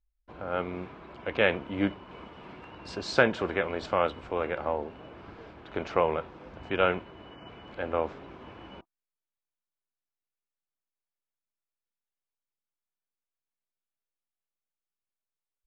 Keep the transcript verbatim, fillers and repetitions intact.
Um, again, you, it's essential to get on these fires before they get hold, to control it. If you don't, end of.